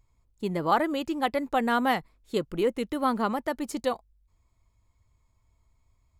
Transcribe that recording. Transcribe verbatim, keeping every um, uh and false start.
இந்த வாரம் meeting attend பண்ணாம எப்படியோ திட்டு வாங்காம தப்பிச்சிட்டோம்.